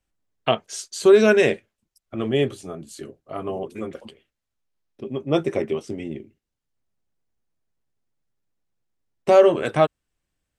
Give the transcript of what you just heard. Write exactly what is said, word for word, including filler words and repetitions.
あ、そそれがね、あの、名物なんですよ。あの、なんだっけ。な、なんて書いてますメニューに。ターロー、ター